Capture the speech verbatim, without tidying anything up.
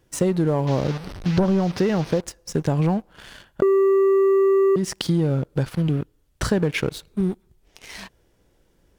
essaye de leur euh, d'orienter en fait cet argent euh, qui euh, bah, font de très belles choses. Mmh.